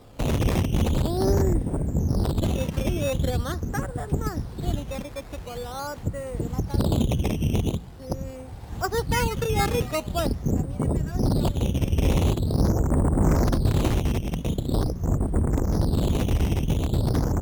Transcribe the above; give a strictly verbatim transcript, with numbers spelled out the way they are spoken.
Entre más tarde, más tiene que rico chocolate. Una tarde. Sí. O sea, está un día rico, pues. A mí me da